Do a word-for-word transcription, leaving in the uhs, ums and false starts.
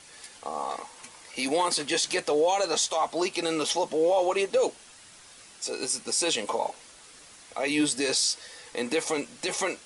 Uh, he wants to just get the water to stop leaking in the slip of wall. What do you do? It's a, it's a decision call. I use this in different different